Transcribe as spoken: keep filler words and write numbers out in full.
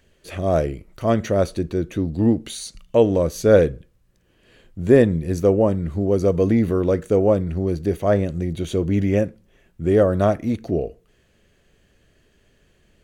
high. Contrasted the two groups, Allah said, "Then is the one who was a believer like the one who is defiantly disobedient? They are not equal."